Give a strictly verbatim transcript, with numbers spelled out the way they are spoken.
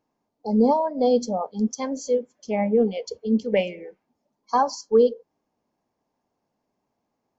A neonatal intensive care unit incubator helps with